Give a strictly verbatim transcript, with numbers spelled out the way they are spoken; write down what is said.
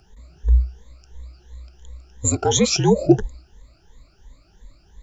Закажи шлюху.